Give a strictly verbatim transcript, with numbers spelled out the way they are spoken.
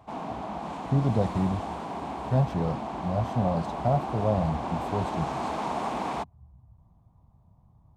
Through the decade, Francia nationalized half the land in four stages.